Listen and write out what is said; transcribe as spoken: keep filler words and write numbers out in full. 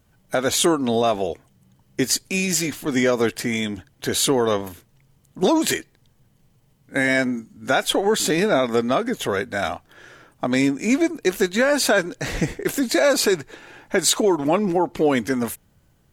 at a certain level, it's easy for the other team to sort of lose it. And that's what we're seeing out of the Nuggets right now. I mean, even if the Jazz had, if the Jazz had, had scored one more point in the